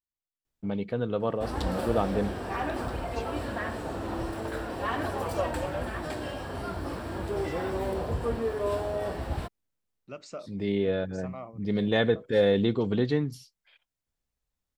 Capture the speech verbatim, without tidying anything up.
المانيكان اللي بره اصلا موجود عندنا. لابسه دي آه، سنه دي من لعبه ليج اوف ليجندز.